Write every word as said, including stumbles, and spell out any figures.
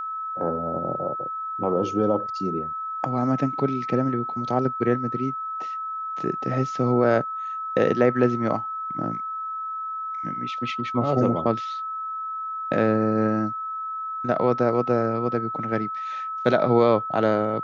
آه ما بقاش بيلعب كتير يعني. هو عامة كل الكلام اللي بيكون متعلق بريال مدريد ت- تحس هو آه، اللعيب لازم يقع. ما- مش مش مش اه مفهوم طبعا. خالص. آه لا، وضع وضع وضع بيكون غريب. فلا هو اه على